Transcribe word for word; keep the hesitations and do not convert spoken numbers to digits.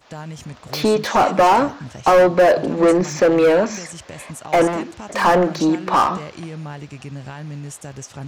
Kitwaba, Albert Winsemius und Tanguy Pa.